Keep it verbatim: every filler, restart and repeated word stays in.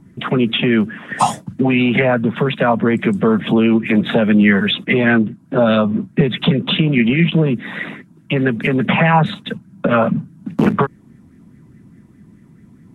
twenty-two, we had the first outbreak of bird flu in seven years, and um, it's continued. Usually, in the in the past, uh,